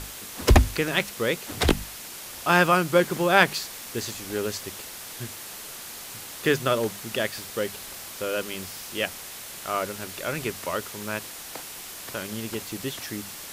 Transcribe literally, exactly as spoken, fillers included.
Can an axe break? I have an unbreakable axe. This is realistic. Because not all axes break. So that means, yeah. Oh, I don't have. I don't get bark from that. So I need to get to this tree.